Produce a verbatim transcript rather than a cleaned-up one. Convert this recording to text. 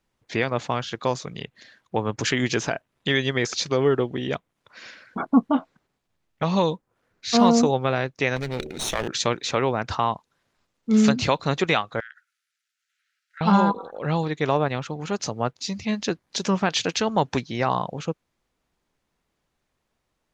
别样的方式告诉你，我们不是预制菜，因为你每次吃的味儿都不一样。然后上次嗯我们来点的那个小小小肉丸汤，粉嗯条可能就两根儿。然后，啊然后我就给老板娘说，我说怎么今天这这顿饭吃的这么不一样啊？我说